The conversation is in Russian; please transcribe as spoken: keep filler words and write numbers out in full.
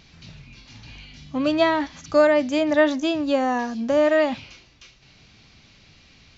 у меня скоро день рождения dr